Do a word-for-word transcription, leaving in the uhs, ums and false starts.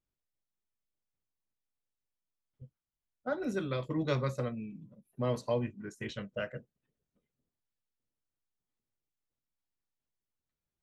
انزل خروجه مثلا مع اصحابي في البلاي ستيشن بتاع كده.